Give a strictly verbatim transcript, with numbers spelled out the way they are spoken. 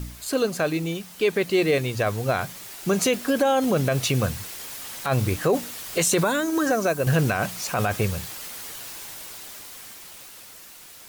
सोलोंसालिनि केफेटेरियानि जामुंआ मोनसे गोदान मोन्दांथिमोन। आं बेखौ एसेबां मोजां जागोन होनना सानाखैमोन।